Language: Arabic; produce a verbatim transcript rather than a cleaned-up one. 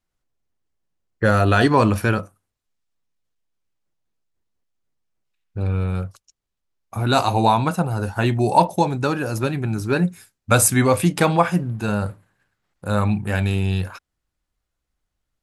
كلعيبة ولا فرق؟ آه لا، هو عامة هت- هيبقوا أقوى من الدوري الأسباني بالنسبة لي. بس بيبقى فيه كام واحد، آه آه، يعني